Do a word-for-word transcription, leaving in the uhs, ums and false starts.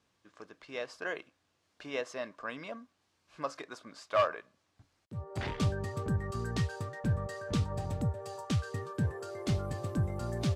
for the P S three. P S N Premium? Let's get this one started.